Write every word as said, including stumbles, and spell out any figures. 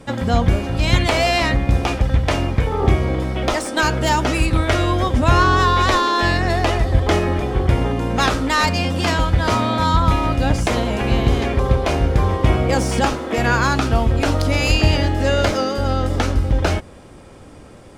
The beginning, it's not that we grew apart, my nightingale no longer singing. It's something I know you can't do.